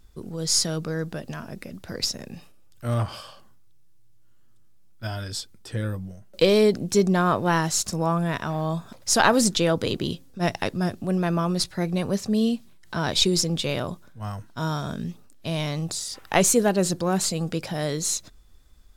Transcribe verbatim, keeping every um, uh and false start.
was sober but not a good person. Oh, that is terrible. It did not last long at all. So I was a jail baby. My, my when my mom was pregnant with me, uh, she was in jail. Wow. Um, and I see that as a blessing because